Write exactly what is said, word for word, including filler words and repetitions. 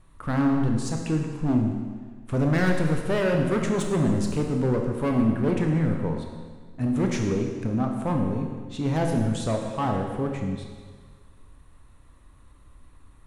crowned and sceptered queen, for the merit of a fair and virtuous woman is capable of performing greater miracles, and virtually, though not formally, she has in herself higher fortunes.